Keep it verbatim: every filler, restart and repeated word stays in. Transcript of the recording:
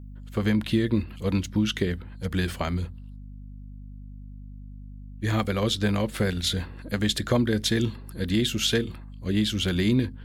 for hvem kirken og dens budskab er blevet fremmed. Vi har vel også den opfattelse, at hvis det kom dertil, at Jesus selv og Jesus alene